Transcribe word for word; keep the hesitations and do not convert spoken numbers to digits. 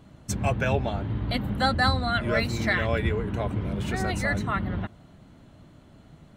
It's a Belmont. It's the Belmont racetrack. You have no idea what you're talking about. It's just that sign. I don't know what you're talking about.